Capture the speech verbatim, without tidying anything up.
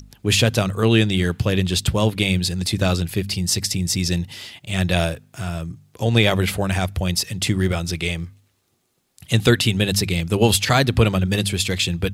was shut down early in the year, played in just twelve games in the two thousand fifteen sixteen season, and uh, um, only averaged four and a half points and two rebounds a game in thirteen minutes a game. The Wolves tried to put him on a minutes restriction, but